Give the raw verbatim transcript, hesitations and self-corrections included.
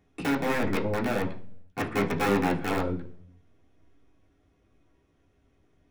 Came around it all night, after the day they followed.